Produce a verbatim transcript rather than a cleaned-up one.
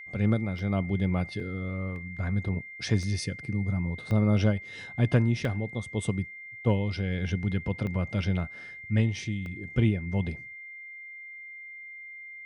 priemerná žena bude mať, dajme tomu, šesťdesiat kilogramov. To znamená, že aj, aj tá nižšia hmotnosť spôsobí to, že, že bude potrebovať tá žena menší príjem vody.